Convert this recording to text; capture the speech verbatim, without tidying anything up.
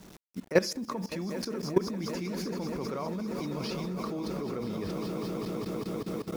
Die ersten Computer wurden mit Hilfe von Programmen in Maschinencode programmiert.